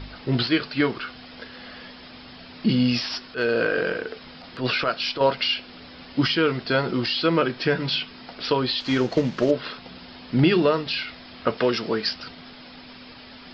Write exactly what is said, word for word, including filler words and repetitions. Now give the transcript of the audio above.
um bezerro de ogro. E uh, pelos fatos históricos, os samaritanos, os samaritanos só existiram como povo mil anos após o êxodo.